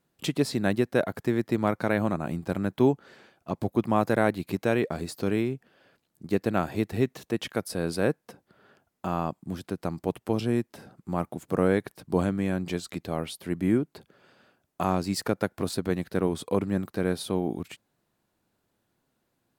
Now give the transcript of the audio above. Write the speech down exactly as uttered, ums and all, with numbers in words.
Určitě si najděte aktivity Marka Rejhona na internetu a pokud máte rádi kytary a historii, jděte na hithit tečka cé zet a můžete tam podpořit Markův projekt Bohemian Jazz Guitars Tribute a získat tak pro sebe některou z odměn, které jsou určitě